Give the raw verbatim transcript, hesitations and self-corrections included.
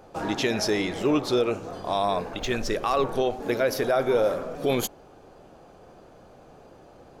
licenței Sulzer, a licenței ALCO, de care se leagă consumul